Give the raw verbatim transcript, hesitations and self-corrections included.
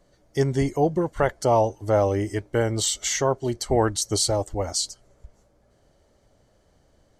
In the Oberprechtal valley it bends sharply towards the southwest.